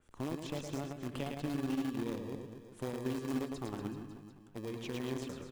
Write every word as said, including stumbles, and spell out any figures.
Colonel Chestnut and Captain Lee will, for a reasonable time, await your answer.